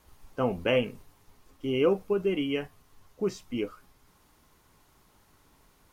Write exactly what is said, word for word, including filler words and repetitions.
tão bem que eu poderia cuspir.